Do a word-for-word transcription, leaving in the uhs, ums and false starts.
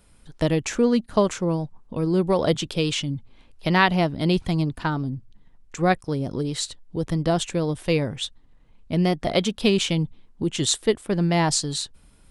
that a truly cultural or liberal education cannot have anything in common, directly at least, with industrial affairs, and that the education which is fit for the masses